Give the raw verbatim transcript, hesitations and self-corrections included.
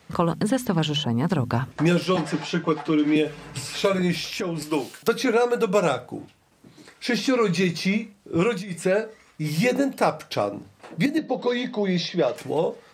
ze Stowarzyszenia Droga. Miażdżący przykład, który mnie szalenie ściął z nóg. Docieramy do baraku. Sześcioro dzieci, rodzice, jeden tapczan. W jednym pokoiku jest światło.